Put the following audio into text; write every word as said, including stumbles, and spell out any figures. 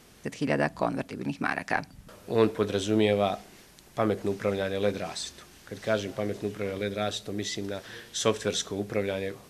deset hiljada konvertibilnih maraka. On podrazumijeva pametno upravljanje L E D rasvetom. Kad kažem pametno upravljanje L E D rasvetom, mislim na softversko upravljanje